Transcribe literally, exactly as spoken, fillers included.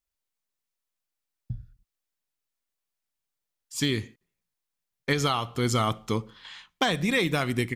Sì, esatto, esatto. Beh, direi Davide che